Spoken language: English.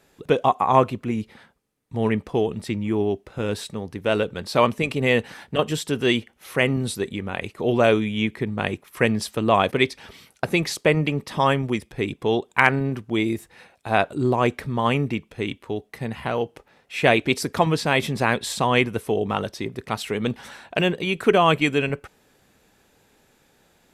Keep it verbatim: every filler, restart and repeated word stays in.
but arguably more important in your personal development. So I'm thinking here not just of the friends that you make, although you can make friends for life, but it's, I think, spending time with people and with uh, like-minded people can help shape. It's the conversations outside of the formality of the classroom. And, and you could argue that an